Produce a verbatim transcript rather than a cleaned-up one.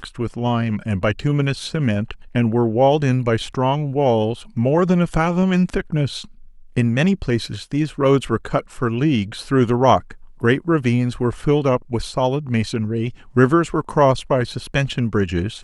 mixed with lime and bituminous cement, and were walled in by strong walls more than a fathom in thickness. In many places these roads were cut for leagues through the rock. Great ravines were filled up with solid masonry, rivers were crossed by suspension bridges,